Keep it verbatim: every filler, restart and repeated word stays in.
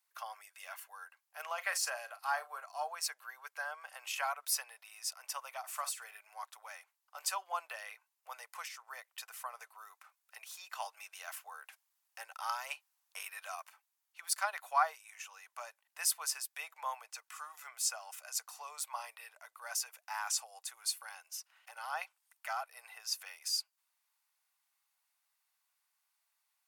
call me the F word. And like I said, I would always agree with them and shout obscenities until they got frustrated and walked away. Until one day, when they pushed Rick to the front of the group, and he called me the F word, and I ate it up. He was kind of quiet usually, but this was his big moment to prove himself as a close-minded, aggressive asshole to his friends, and I got in his face.